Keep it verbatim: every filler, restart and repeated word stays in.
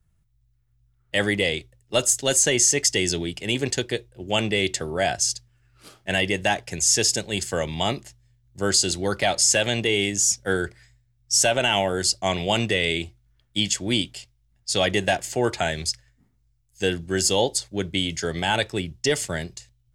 every day. Let's let's say six days a week, and even took it one day to rest. And I did that consistently for a month versus work out seven days or seven hours on one day each week. So I did that four times. The results would be dramatically different